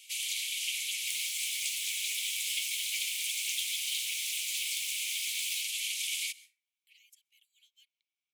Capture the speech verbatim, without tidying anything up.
ใครจะไปรู้แล้วว่า